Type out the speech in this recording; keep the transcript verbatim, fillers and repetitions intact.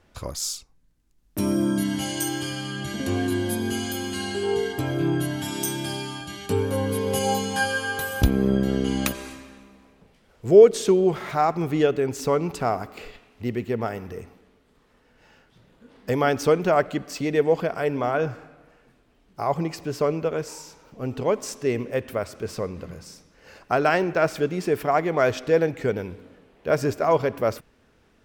خاص. Wozu haben wir den Sonntag, liebe Gemeinde? Ich meine, Sonntag gibt es jede Woche einmal, auch nichts Besonderes und trotzdem etwas Besonderes. Allein, dass wir diese Frage mal stellen können, das ist auch etwas.